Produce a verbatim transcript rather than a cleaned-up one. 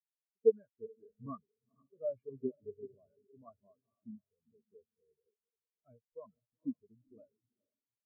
Connect with this money, that I shall get little while to my heart's peace and this day. I have promised to keep it in play.